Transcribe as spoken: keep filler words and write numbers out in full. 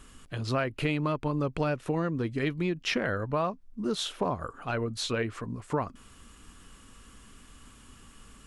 As I came up on the platform, they gave me a chair about this far, I would say, from the front.